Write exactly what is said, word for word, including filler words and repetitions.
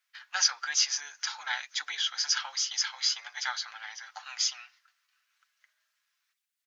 那首歌其实后来就被说是抄袭抄袭那个叫什么来着，空心。